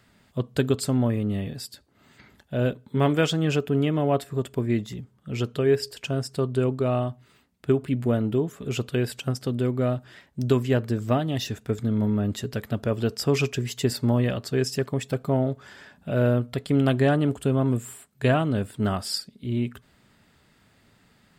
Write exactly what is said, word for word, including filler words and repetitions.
od tego, co moje nie jest. Mam wrażenie, że tu nie ma łatwych odpowiedzi, że to jest często droga prób i błędów, że to jest często droga dowiadywania się w pewnym momencie tak naprawdę, co rzeczywiście jest moje, a co jest jakąś taką takim nagraniem, które mamy wgrane w nas i